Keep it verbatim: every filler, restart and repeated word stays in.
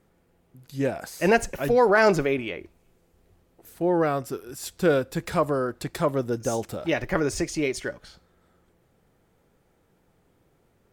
Yes. And that's four I, rounds of eighty-eight. Four rounds to to cover to cover the delta. Yeah, to cover the sixty-eight strokes.